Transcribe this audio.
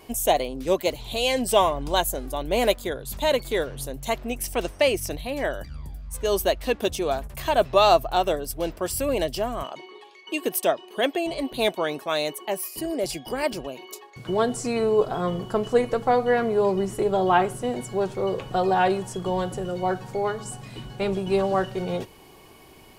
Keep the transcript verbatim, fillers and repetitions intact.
setting, you'll get hands-on lessons on manicures, pedicures, and techniques for the face and hair. Skills that could put you a cut above others when pursuing a job. You could start primping and pampering clients as soon as you graduate. Once you um, complete the program, you'll receive a license which will allow you to go into the workforce and begin working in